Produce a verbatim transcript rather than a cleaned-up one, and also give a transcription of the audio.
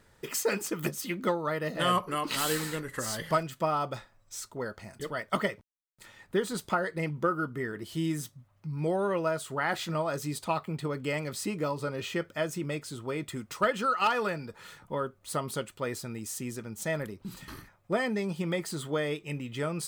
make sense of this, you go right ahead. No, no, not even going to try. SpongeBob SquarePants. Yep. Right. Okay. There's this pirate named Burgerbeard. He's more or less rational as he's talking to a gang of seagulls on his ship as he makes his way to Treasure Island, or some such place in the seas of insanity. Landing, he makes his way Indy Jones